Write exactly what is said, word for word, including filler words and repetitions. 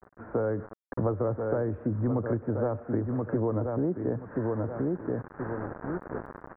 к возрастающей демократизации всего на свете, всего на свете, всего на свете.